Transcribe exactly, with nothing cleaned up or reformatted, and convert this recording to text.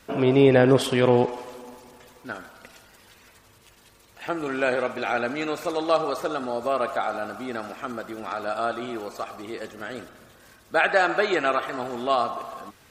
المؤمنين نصروا. نعم. الحمد لله رب العالمين، وصلى الله وسلم وبارك على نبينا محمد وعلى آله وصحبه أجمعين. بعد أن بين رحمه الله